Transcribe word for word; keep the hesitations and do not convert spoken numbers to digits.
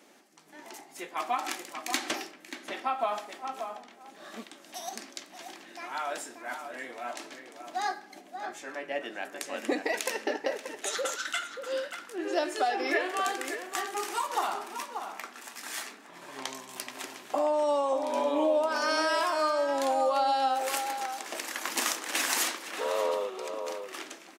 Say Papa, say Papa, say Papa, say Papa. Wow, this is wrapped very well, very well. I'm sure my dad didn't wrap this one. Is that this funny? Is Grandma and for Papa. Papa. Oh, oh, wow.